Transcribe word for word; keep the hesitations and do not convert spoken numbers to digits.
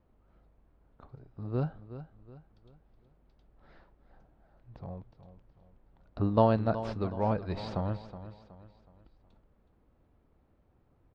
The Don't align that to the right this time.